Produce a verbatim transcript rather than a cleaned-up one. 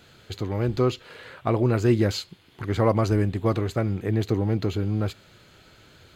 estos momentos, algunas de ellas, porque se habla más de veinticuatro, que están en estos momentos en una